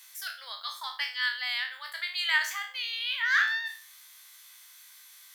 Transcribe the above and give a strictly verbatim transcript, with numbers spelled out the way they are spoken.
สุดหลวงก็ขอแต่งงานแล้วนึกว่าจะไม่มีแล้วชาตินี้